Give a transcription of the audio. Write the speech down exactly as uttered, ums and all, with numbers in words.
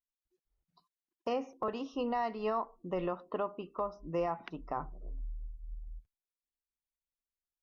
Es originario de los trópicos de África.